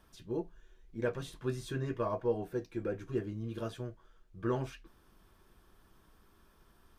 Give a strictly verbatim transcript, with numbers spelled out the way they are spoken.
Thibaut. Il n'a pas su se positionner par rapport au fait que bah, du coup il y avait une immigration blanche